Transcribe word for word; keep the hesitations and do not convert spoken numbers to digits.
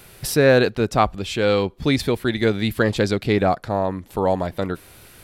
I said at the top of the show, please feel free to go to the franchise o k dot com for all my Thunder